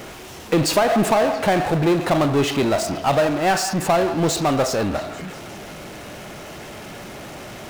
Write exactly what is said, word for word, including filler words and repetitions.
Im zweiten Fall, kein Problem, kann man durchgehen lassen. Aber im ersten Fall muss man das ändern.